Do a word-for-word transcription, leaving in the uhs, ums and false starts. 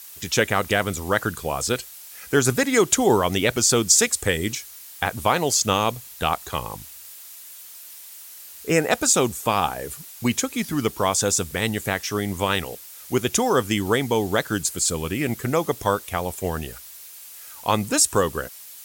To check out Gavin's record closet, there's a video tour on the episode six page at vinyl snob dot com. In episode five, we took you through the process of manufacturing vinyl with a tour of the Rainbow Records facility in Canoga Park, California. On this program,